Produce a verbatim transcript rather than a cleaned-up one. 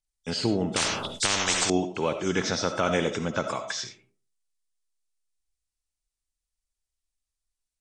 Suunta tammikuu tuhatyhdeksänsataaneljäkymmentäkaksi.